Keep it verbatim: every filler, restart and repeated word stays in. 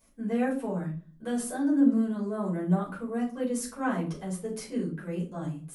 Therefore, the sun and the moon alone are not correctly described as the two great lights.